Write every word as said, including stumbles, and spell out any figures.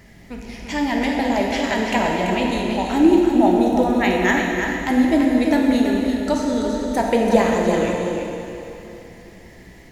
ถ้างั้นไม่เป็นไรถ้าอันเก่ายังไม่ดีพออันนี้หมอมีตัวใหม่นะอันนี้เป็นวิตามินก็คือจะเป็นยาเลย